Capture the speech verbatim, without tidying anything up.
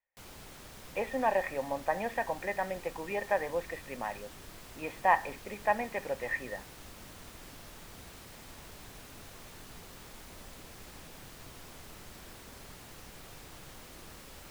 Es una región montañosa completamente cubierta de bosques primarios y está estrictamente protegida.